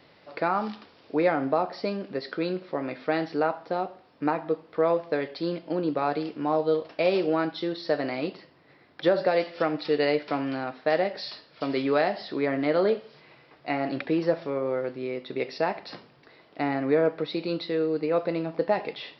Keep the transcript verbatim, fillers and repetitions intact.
Welcome. We are unboxing the screen for my friend's laptop, MacBook Pro thirteen Unibody model A one two seven eight. Just got it from today from uh, FedEx from the U S. We are in Italy, and in Pisa for the to be exact. And we are proceeding to the opening of the package.